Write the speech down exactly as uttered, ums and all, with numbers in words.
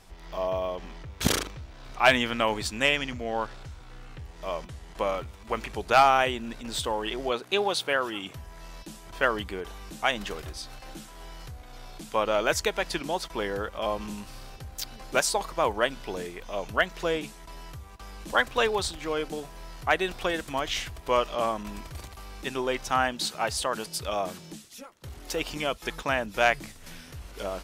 Um, I don't even know his name anymore. Um, but when people die in in the story, it was it was very, very good. I enjoyed this. But uh, let's get back to the multiplayer. Um, let's talk about rank play. Um, rank play, rank play was enjoyable. I didn't play it much, but um, in the late times I started uh, taking up the clan back uh,